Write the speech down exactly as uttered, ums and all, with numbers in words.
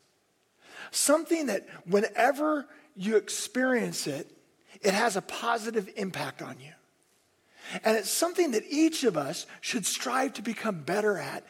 Something that whenever you experience it, it has a positive impact on you. And it's something that each of us should strive to become better at